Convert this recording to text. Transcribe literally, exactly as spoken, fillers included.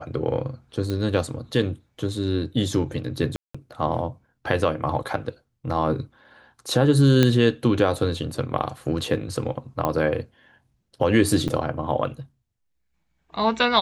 蛮多，就是那叫什么建，就是艺术品的建筑，然后拍照也蛮好看的。然后其他就是一些度假村的行程吧，浮潜什么，然后再哦月式洗头还蛮好玩的。哦，真的